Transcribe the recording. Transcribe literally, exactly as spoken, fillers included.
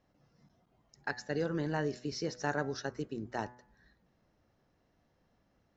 Exteriorment l'edifici està arrebossat i pintat.